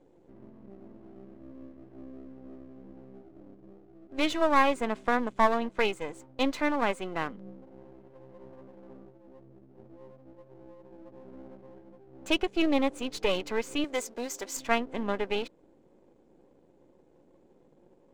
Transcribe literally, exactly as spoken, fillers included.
Visualize and affirm the following phrases, internalizing them. Take a few minutes each day to receive this boost of strength and motivation.